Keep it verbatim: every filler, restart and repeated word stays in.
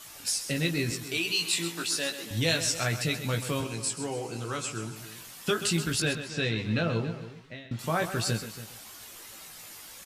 and it is eighty-two percent yes, I take my phone and scroll in the restroom, thirteen percent say no, and five percent